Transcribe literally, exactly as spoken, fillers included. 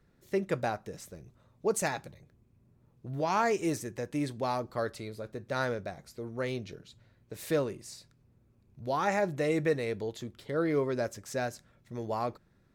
Think about this thing. What's happening? Why is it that these wild card teams like the Diamondbacks, the Rangers, the Phillies, why have they been able to carry over that success from a wild card